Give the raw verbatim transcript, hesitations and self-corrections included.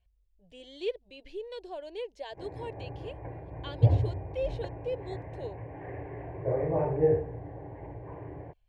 দিল্লির বিভিন্ন ধরনের জাদুঘর দেখে আমি সত্যি সত্যি মুগ্ধ।